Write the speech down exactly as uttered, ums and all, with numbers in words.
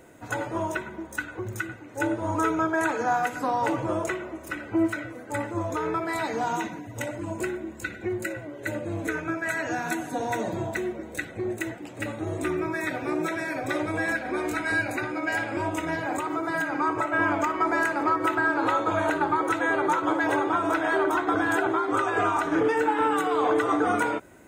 Mamma mia, solo. Mamma mia. Mamma mia, solo. Mamma mia, mamma mia, mamma mia, mamma mia, mamma mia, mamma mia, mamma mia, mamma mia, mamma mia, mamma mia, mamma mia, mamma mia, mamma mia, mamma mia, mamma mia, mamma mia.